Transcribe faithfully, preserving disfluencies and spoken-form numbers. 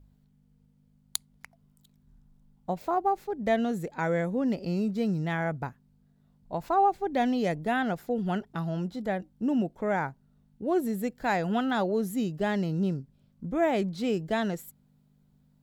Ɔfaabafo da no dze awerɛhow na enyigye nyinara ba. Ɔfaabafo da no yɛ Ghanafo hɔn ahomgyeda no mu kor a wodzi dzi kae hɔn a wodzii Ghana enyim ber a egyee Ghana s